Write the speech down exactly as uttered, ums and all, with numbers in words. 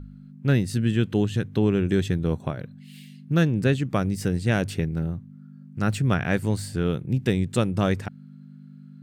那你是不是就多下多了六千多块了？那你再去把你省下的钱呢，拿去买 iPhone 十二，你等于赚到一台